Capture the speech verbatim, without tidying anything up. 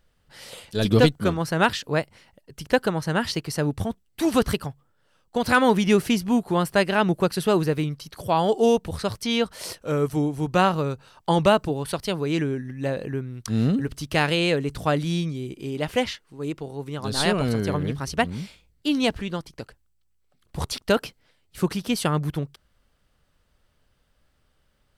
L'algorithme. TikTok, comment ça marche ? Ouais. TikTok, comment ça marche ? C'est que ça vous prend tout votre écran. Contrairement aux vidéos Facebook ou Instagram ou quoi que ce soit, où vous avez une petite croix en haut pour sortir, euh, vos, vos barres euh, en bas pour sortir, vous voyez le, le, le, mmh. le petit carré, les trois lignes et, et la flèche, vous voyez, pour revenir en Bien arrière, sûr, pour sortir oui, au menu oui. principal. Mmh. Il n'y a plus dans TikTok. Pour TikTok, il faut cliquer sur un bouton